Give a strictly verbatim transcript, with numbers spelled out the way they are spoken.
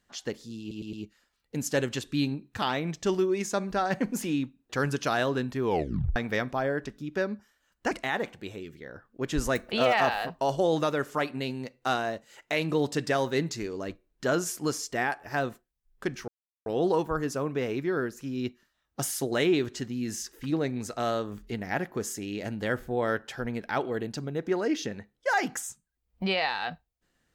that he, instead of just being kind to Louis sometimes, he turns a child into a flying vampire to keep him. That's addict behavior, which is like a, yeah. a, a whole other frightening uh, angle to delve into. Like, does Lestat have control over his own behavior, or is he a slave to these feelings of inadequacy and therefore turning it outward into manipulation? Yikes! Yeah.